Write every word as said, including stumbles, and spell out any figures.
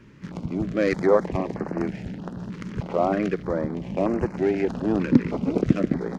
You've made your contribution, trying to bring some degree of unity to the country.